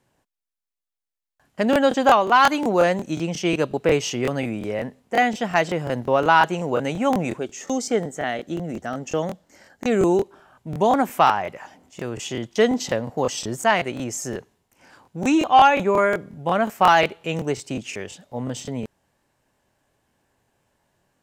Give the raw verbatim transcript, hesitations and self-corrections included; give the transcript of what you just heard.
很多人都知道拉丁文已经是一个不被使用的语言，但是还是很多拉丁文的用语会出现在英语当中。例如 bona fide 就是真诚或实在的意思。We are your bona fide English teachers. 我们是你